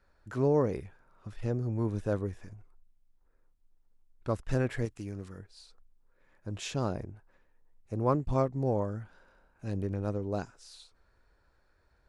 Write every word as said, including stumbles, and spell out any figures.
Glory of him who moveth everything doth penetrate the universe, and shine in one part more and in another less.